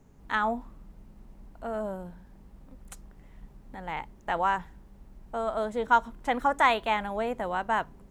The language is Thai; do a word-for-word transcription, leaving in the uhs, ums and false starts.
เอาเออนั่นแหละแต่ว่าเออเออฉันเขาฉันเข้าใจแกนะเว้ยแต่ว่าแบบ